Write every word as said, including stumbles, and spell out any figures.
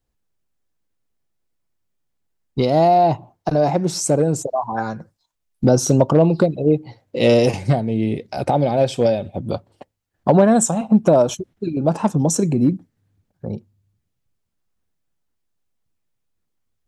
ياه، انا ما بحبش السردين الصراحه يعني. بس المكرونه ممكن ايه، إيه يعني اتعامل عليها شويه بحبها. عموما انا صحيح، انت شفت المتحف المصري الجديد يعني؟